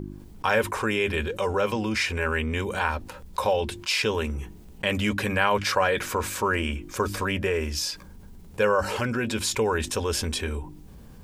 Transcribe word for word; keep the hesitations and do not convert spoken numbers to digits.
I have created a revolutionary new app called Chilling, and you can now try it for free for three days. There are hundreds of stories to listen to.